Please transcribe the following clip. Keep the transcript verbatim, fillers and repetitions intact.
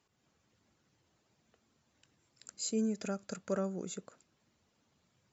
синий трактор паровозик